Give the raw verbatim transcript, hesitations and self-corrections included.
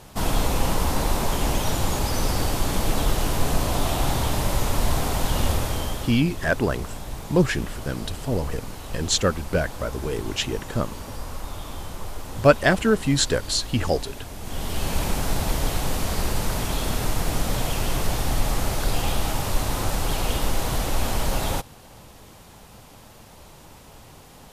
He, at length, motioned for them to follow him, and started back by the way which he had come. But after a few steps he halted.